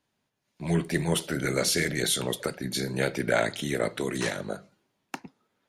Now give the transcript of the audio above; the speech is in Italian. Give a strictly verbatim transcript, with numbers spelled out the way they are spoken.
Molti mostri della serie sono stati disegnati da Akira Toriyama.